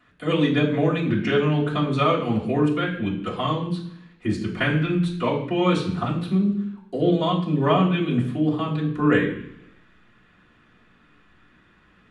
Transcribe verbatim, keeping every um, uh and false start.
Early that morning the general comes out on horseback with the hounds, his dependents, dog boys and huntsmen, all mounted round him in full hunting parade.